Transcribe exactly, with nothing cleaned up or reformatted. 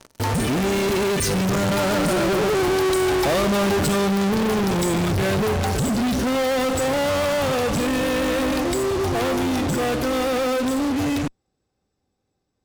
আমার জন্ম গেল বৃথা কাজে, আমি কাটানো